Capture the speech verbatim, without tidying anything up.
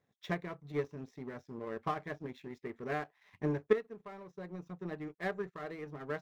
check out the G S M C Wrestling Lawyer podcast. Make sure you stay for that. And the fifth and final segment, something I do every Friday, is my wrestling